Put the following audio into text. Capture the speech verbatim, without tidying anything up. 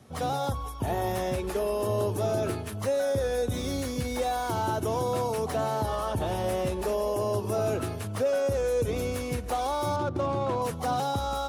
Hangover तेरी यादों का, हैंगओवर तेरी बातों का।